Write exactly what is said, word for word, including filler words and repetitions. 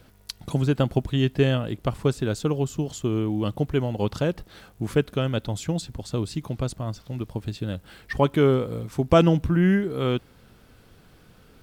quand vous êtes un propriétaire et que parfois c'est la seule ressource euh, ou un complément de retraite, vous faites quand même attention. C'est pour ça aussi qu'on passe par un certain nombre de professionnels. Je crois qu'il ne euh, faut pas non plus... Euh,